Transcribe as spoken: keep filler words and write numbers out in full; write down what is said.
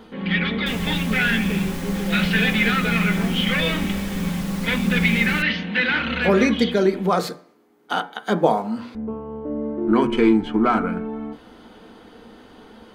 Que no confundan la serenidad de la revolución con debilidades de la revolución. Politically it was a, a bomb. Noche insular.